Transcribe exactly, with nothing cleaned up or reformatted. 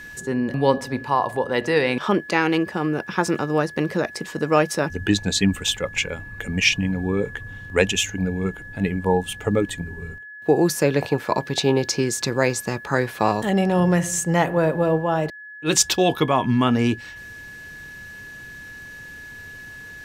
and want to be part of what they're doing. Hunt down income that hasn't otherwise been collected for the writer. The business infrastructure, commissioning a work, registering the work, and it involves promoting the work. We're also looking for opportunities to raise their profile. An enormous network worldwide. Let's talk about money